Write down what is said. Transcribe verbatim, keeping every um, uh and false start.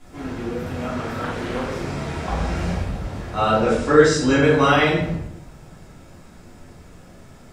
Uh, the first limit line